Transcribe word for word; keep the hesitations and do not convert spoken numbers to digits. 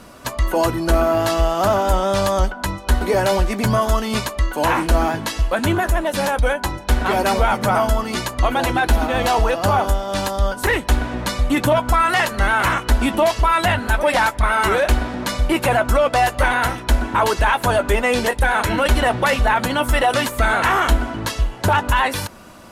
For the night, girl, I want you to be my honey. For the night, but me, my kind of celebrate. Girl, I want you to be my honey. Oh, my name is today, you wake up. See, you talk my let now. You talk my let now. Go yak man. You get a blow better. I would die for your penny in the time. No, you get a bite. I mean, no fit at least. Fat eyes.